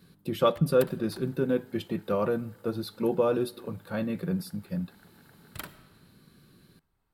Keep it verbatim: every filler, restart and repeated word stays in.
Die Schattenseite des Internet besteht darin, dass es global ist und keine Grenzen kennt.